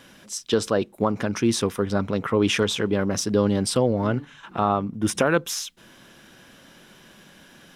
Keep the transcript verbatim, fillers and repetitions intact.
It's just like one country. So for example, in Croatia, or Serbia, or Macedonia, and so on, um, do startups